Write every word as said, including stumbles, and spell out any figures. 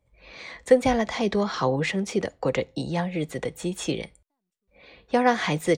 增加了太多毫无生气的过着一样日子的机器人。要让孩子